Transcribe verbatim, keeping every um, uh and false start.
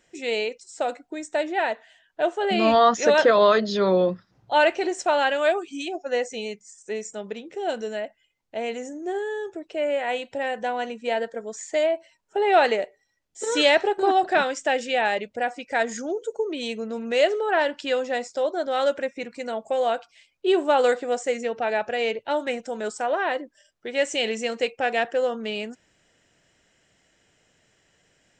jeito, só que com estagiário. Aí eu falei, eu, Nossa, que ódio. a hora que eles falaram, eu ri, eu falei assim, eles eles estão brincando, né? Aí eles, não, porque aí pra dar uma aliviada pra você. Falei, olha, se é pra colocar um estagiário pra ficar junto comigo no mesmo horário que eu já estou dando aula, eu prefiro que não coloque. E o valor que vocês iam pagar pra ele aumenta o meu salário. Porque assim, eles iam ter que pagar pelo menos